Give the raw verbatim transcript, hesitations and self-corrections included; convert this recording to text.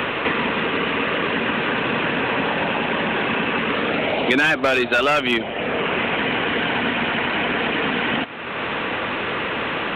Good night, buddies. I love you.